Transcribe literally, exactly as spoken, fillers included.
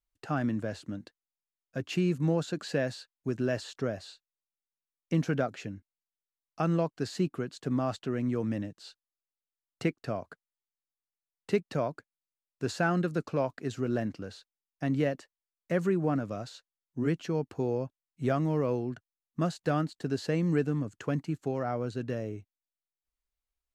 time investment. Achieve more success with less stress. Introduction. Unlock the secrets to mastering your minutes. Tick-tock. Tick-tock, the sound of the clock is relentless, and yet, every one of us, rich or poor, young or old, must dance to the same rhythm of twenty-four hours a day.